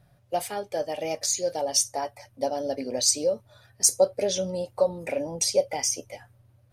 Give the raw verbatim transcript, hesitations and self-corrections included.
La falta de reacció de l'Estat davant la violació es pot presumir com renúncia tàcita.